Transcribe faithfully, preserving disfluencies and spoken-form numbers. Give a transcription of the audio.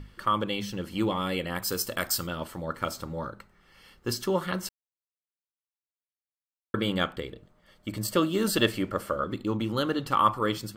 combination of U I and access to X M L for more custom work. This tool had some being updated. You can still use it if you prefer, but you'll be limited to operations